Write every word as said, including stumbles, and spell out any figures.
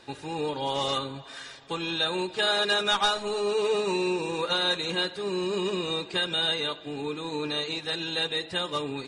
كفورا قل لو كان معه آلهة كما يقولون إذا لابتغوا